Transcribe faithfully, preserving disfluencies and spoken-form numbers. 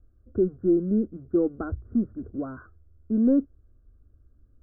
keje ní ìjọ Baptist wa. Ilé